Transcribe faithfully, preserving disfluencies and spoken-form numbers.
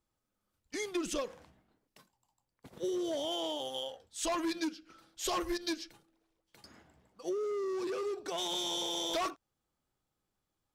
İndir Sarp. Oha! Sarp indir. Sarp indir. Oo, yarım kal. Tak.